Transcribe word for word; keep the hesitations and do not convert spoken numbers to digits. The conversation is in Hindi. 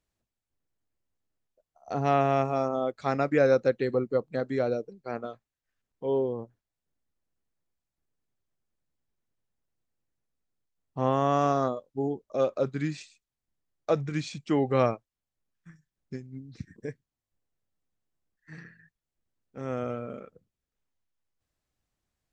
हाँ हाँ हाँ हाँ, खाना भी आ जाता है टेबल पे, अपने आप ही आ जाता है खाना। ओ। हाँ वो अ- अदृश्य, अदृश्य चोगा। अ,